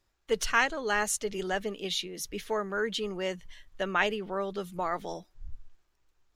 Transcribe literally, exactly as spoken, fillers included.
The title lasted eleven issues before merging with "The Mighty World of Marvel".